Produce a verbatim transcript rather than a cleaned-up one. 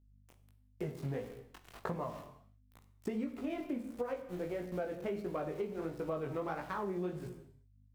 It's me. Come on. See, you can't be frightened against meditation by the ignorance of others, no matter how religious